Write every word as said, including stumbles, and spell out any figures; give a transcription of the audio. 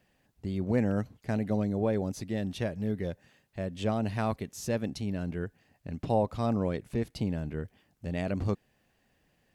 The winner, kind of going away once again, Chattanooga, had John Houck at seventeen under and Paul Conroy at fifteen under. Then Adam Hook